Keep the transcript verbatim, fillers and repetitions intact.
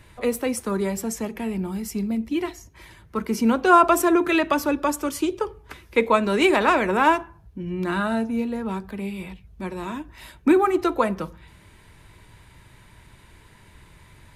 Esta historia es acerca de no decir mentiras, porque si no te va a pasar lo que le pasó al pastorcito, que cuando diga la verdad, nadie le va a creer, ¿verdad? Muy bonito cuento.